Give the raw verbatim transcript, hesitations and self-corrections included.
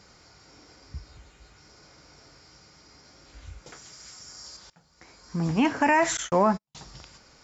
мне хорошо